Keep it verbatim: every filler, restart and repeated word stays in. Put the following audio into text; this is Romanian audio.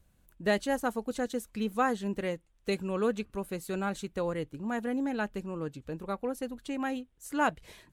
De aceea s-a făcut și acest clivaj între tehnologic, profesional și teoretic. Nu mai vrea nimeni la tehnologic, pentru că acolo se duc cei mai slabi.